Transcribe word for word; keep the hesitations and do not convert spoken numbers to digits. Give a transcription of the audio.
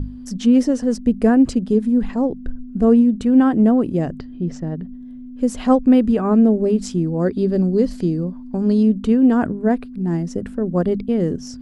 Jesus has begun to give you help, though you do not know it yet, he said. His help may be on the way to you or even with you, only you do not recognize it for what it is.